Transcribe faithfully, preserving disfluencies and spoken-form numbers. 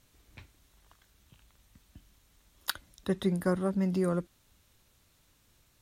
Rydw i'n gorfod mynd i ôl y